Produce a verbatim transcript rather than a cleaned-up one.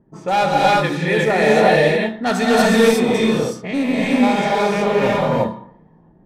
Sabe, a defesa é nas Ilhas Unidas.